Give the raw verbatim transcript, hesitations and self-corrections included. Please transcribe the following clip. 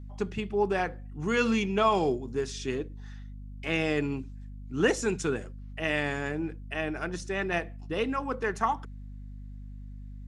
to people that really know this shit and listen to them and and understand that they know what they're talking